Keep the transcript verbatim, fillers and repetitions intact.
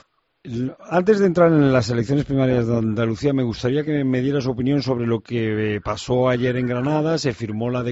Antes de entrar en las elecciones primarias de Andalucía, me gustaría que me diera su opinión sobre lo que pasó ayer en Granada. Se firmó la